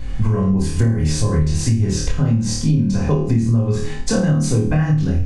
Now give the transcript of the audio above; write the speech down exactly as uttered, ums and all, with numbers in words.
Brom was very sorry to see his kind scheme to help these lovers turn out so badly.